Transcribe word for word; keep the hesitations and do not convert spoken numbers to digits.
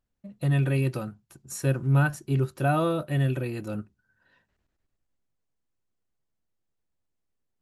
en el reggaetón, ser más ilustrado en el reggaetón.